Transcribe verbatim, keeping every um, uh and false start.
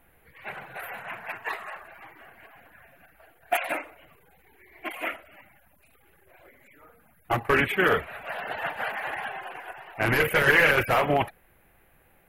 I'm pretty sure. And if there is, I want